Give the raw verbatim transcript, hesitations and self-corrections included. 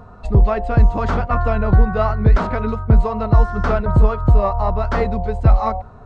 Nur weiter enttäuscht, werd nach deiner Runde atme ich keine Luft mehr, sondern aus mit deinem Seufzer. Aber ey, du bist der Akt.